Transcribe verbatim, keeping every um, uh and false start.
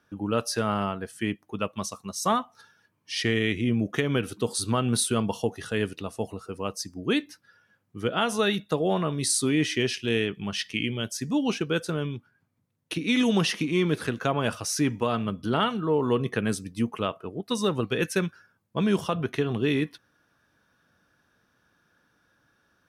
רגולציה לפי פקודת מס הכנסה, שהיא מוקמת ותוך זמן מסוים בחוק היא חייבת להפוך לחברה ציבורית, ואז היתרון המיסויי שיש למשקיעים מהציבור, הוא שבעצם הם כאילו משקיעים את חלקם היחסי בנדלן, לא, לא ניכנס בדיוק לפירוט הזה, אבל בעצם מה מיוחד בקרן ריט,